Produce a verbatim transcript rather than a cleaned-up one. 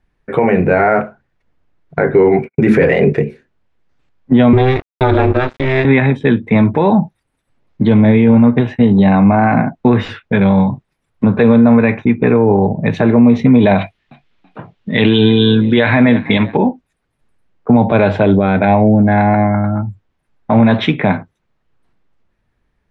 recomendar algo diferente. Yo me, hablando así de viajes del tiempo, yo me vi uno que se llama, uy, pero no tengo el nombre aquí, pero es algo muy similar. Él viaja en el tiempo como para salvar a una, a una chica.